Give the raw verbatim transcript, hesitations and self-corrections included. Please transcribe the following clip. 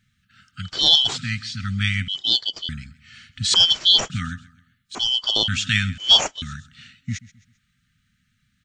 on claw snakes that are made with training. To see the art, understand the art, you should